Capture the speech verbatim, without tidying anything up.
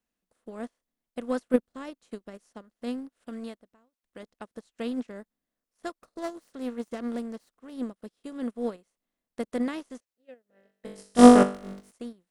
Fourth, it was replied to by something from near the bowsprit of the stranger, so closely resembling the scream of a human voice that the nicest ear might have been so received.